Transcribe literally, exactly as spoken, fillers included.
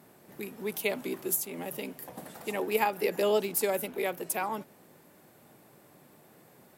we, we can't beat this team. I think, you know, we have the ability to. I think we have the talent.